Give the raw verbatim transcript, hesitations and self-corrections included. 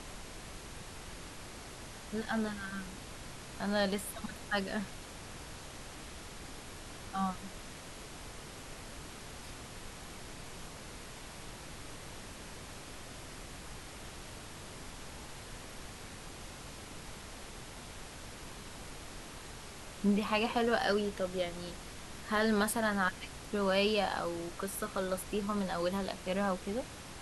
لا انا انا لسه متفاجئة. اه. دي حاجة حلوة قوي. طب يعني هل مثلا عندك رواية او قصة خلصتيها من اولها لاخرها وكده؟